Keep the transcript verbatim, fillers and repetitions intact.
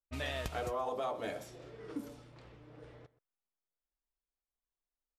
Math. I know all about math.